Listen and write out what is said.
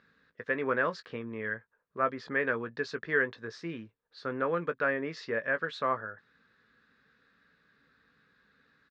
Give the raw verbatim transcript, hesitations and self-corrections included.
If anyone else came near, Labismena would disappear into the sea, so no one but Dionysia ever saw her.